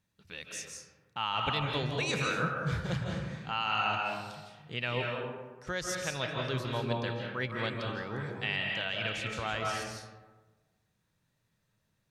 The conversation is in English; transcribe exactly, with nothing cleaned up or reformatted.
Vix. Uh, but in Believer, uh, you know, Chris kind of like relieves a moment that Rig went through, and, uh, you know, she tries